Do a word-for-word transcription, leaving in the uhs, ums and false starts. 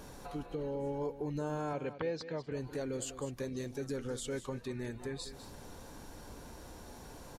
Disputó una repesca frente a los contendientes del resto de continentes.